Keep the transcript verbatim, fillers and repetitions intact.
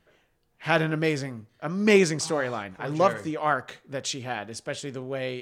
had an amazing, amazing storyline. Oh, I loved Jerry. The arc that she had, especially the way